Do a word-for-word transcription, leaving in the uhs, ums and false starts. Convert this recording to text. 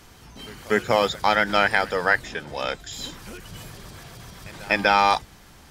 because I don't know how direction works. And uh,